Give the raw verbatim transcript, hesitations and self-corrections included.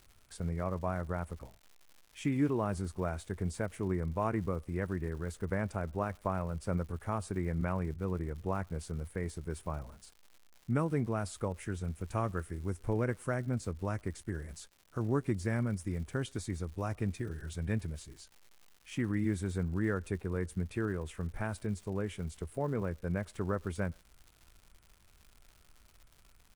and the autobiographical. She utilizes Glass to conceptually embody both the everyday risk of anti-black violence and the precocity and malleability of blackness in the face of this violence. Melding glass sculptures and photography with poetic fragments of black experience, her work examines the interstices of black interiors and intimacies. She reuses and rearticulates materials from past installations to formulate the next to represent